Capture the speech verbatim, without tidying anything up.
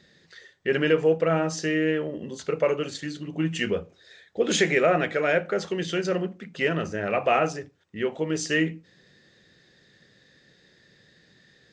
Ele me levou para ser um dos preparadores físicos do Curitiba. Quando eu cheguei lá, naquela época as comissões eram muito pequenas, né? Era a base, e eu comecei